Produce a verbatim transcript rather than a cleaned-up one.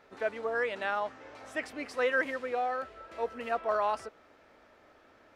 in February, and now six weeks later, here we are opening up our awesome